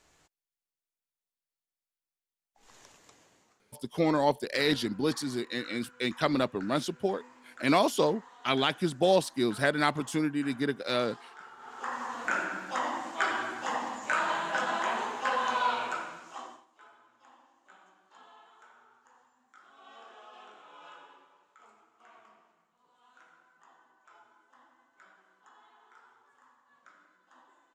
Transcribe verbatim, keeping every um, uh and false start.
the corner, off the edge, and blitzes and, and, and coming up and run support. And also, I like his ball skills. Had an opportunity to get a uh,